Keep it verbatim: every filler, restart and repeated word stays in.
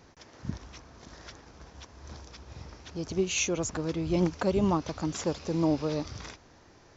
Я тебе еще раз говорю, я не каримата концерты новые.